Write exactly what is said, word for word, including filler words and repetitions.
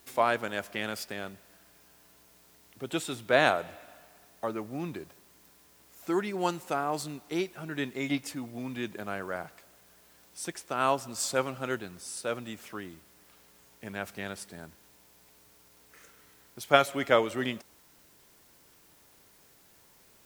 five in Afghanistan. But just as bad are the wounded. thirty-one thousand eight hundred eighty-two wounded in Iraq. six thousand seven hundred seventy-three in Afghanistan. This past week I was reading